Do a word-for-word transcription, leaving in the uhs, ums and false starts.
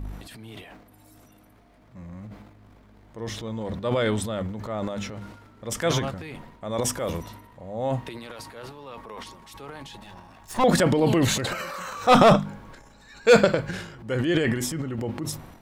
в мире. Угу. Прошлый Нор. Давай узнаем. Ну-ка, она что? Расскажи-ка. А она расскажет. О. Ты не рассказывала о прошлом? Что раньше делала? Сколько у тебя было бывших? Доверие, агрессивное любопытство.